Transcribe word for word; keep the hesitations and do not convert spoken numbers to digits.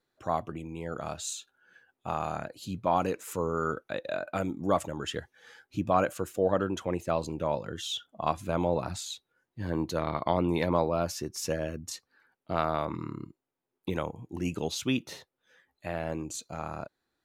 property near us. Uh, he bought it for, uh, um, rough numbers here. He bought it for four hundred twenty thousand dollars off of M L S. And uh, on the M L S, it said, um, you know, legal suite. And uh,